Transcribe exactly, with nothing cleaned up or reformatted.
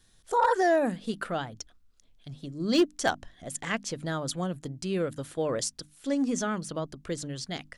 "Father!" he cried, and he leaped up, as active now as one of the deer of the forest, to fling his arms about the prisoner's neck.